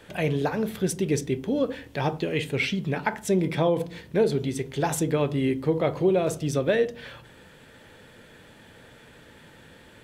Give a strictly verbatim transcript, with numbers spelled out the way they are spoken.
Ein langfristiges Depot, da habt ihr euch verschiedene Aktien gekauft, ne, so diese Klassiker, die Coca-Colas dieser Welt.